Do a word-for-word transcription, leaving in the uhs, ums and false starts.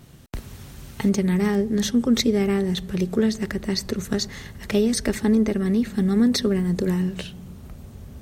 En general, no són considerades pel·lícules de catàstrofes aquelles que fan intervenir fenòmens sobrenaturals.